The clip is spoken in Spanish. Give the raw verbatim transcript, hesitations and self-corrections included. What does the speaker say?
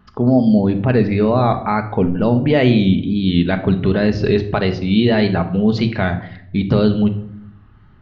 como muy parecido a, a Colombia y, y la cultura es, es parecida y la música y todo es muy